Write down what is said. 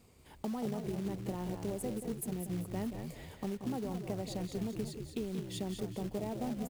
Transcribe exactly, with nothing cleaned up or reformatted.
A mai napig megtalálható az egyik utcanevünkben, amit nagyon kevesen tudnak, és én sem tudtam korábban,